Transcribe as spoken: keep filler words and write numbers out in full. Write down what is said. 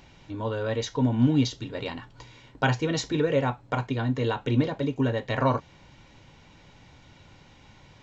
Mi modo de ver es como muy Spielbergiana. Para Steven Spielberg era prácticamente la primera película de terror